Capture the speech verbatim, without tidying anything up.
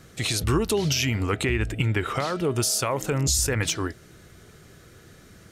to his brutal gym located in the heart of the Southern Cemetery.